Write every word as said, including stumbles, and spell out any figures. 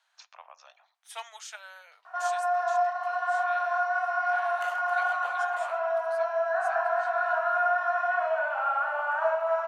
wprowadzeniu. Co muszę przyznać, to to, że brawa należy do